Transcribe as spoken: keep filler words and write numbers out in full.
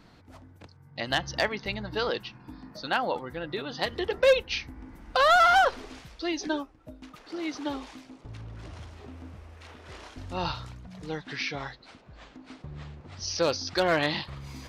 And that's everything in the village. So now what we're gonna do is head to the beach. Ah! Please no. Please no. Ah, lurker shark. So scary.